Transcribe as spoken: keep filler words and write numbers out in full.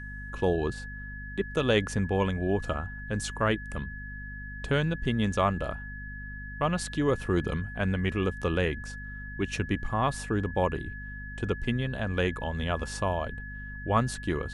Claws. Dip the legs in boiling water and scrape them. Turn the pinions under. Run a skewer through them and the middle of the legs, which should be passed through the body, to the pinion and leg on the other side. One skewer